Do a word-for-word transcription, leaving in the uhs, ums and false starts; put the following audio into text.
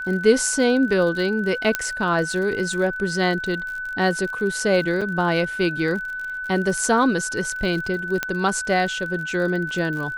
In this same building, the ex-Kaiser is represented as a crusader by a figure, and the psalmist is painted with the mustache of a German general.